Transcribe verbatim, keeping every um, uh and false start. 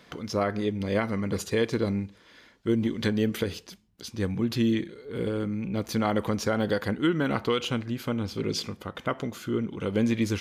und sagen eben, naja, wenn man das täte, dann würden die Unternehmen vielleicht, das sind ja multinationale Konzerne, gar kein Öl mehr nach Deutschland liefern, das würde zu einer Verknappung führen. Oder wenn sie diese